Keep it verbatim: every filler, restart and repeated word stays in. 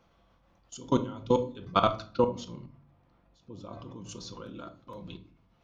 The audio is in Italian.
Suo cognato è Bart Johnson, sposato con sua sorella Robin.